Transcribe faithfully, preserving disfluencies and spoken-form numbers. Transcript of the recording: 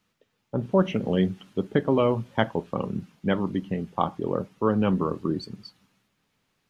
Unfortunately, the piccolo heckelphone never became popular for a number of reasons.